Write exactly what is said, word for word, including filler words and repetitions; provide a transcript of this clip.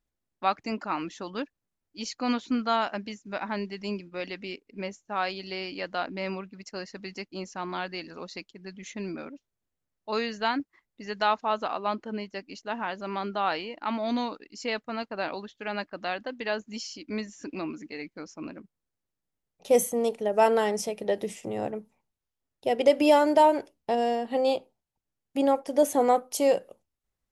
vaktin kalmış olur. İş konusunda e, biz bö- hani dediğin gibi böyle bir mesaili ya da memur gibi çalışabilecek insanlar değiliz. O şekilde düşünmüyoruz. O yüzden bize daha fazla alan tanıyacak işler her zaman daha iyi. Ama onu şey yapana kadar, oluşturana kadar da biraz dişimizi sıkmamız gerekiyor sanırım. Kesinlikle ben de aynı şekilde düşünüyorum. Ya bir de bir yandan e, hani bir noktada sanatçı